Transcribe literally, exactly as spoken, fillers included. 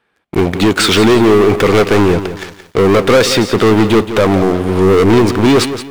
где, к сожалению, интернета нет. На трассе, которая ведет там в Минск-Брест,